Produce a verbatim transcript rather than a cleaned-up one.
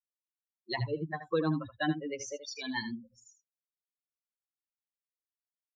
Las ventas fueron bastante decepcionantes.